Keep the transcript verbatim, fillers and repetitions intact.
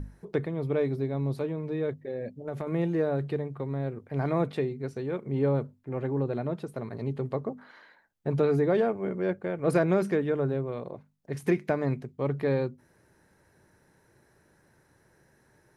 Pequeños breaks, digamos, hay un día que en la familia quieren comer en la noche y qué sé yo, y yo lo regulo de la noche hasta la mañanita un poco. Entonces digo, ya voy, voy a caer. O sea, no es que yo lo llevo estrictamente, porque